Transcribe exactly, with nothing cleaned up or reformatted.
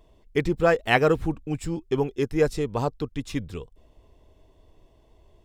এটি প্রায় এগারো ফুট উঁচু এবং এতে আছে বাহাত্তরটি ছিদ্র